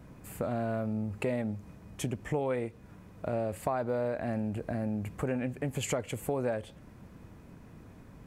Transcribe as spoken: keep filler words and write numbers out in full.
um, game to deploy uh, fiber and, and put in infrastructure for that.